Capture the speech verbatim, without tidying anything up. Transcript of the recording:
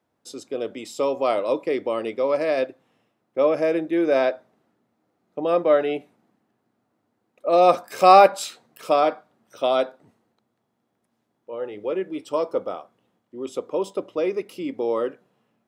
This is going to be so viral. Okay, Barney, go ahead. Go ahead and do that. Come on, Barney. Oh, cut, cut, cut. Barney, what did we talk about? You were supposed to play the keyboard